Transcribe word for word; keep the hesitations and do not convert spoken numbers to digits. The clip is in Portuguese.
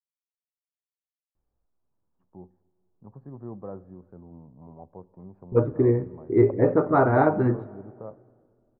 Tipo, não consigo ver o Brasil sendo um- uma potência Pode mundial, crer. tudo mais. E Mas essa parada, o brasileiro tá.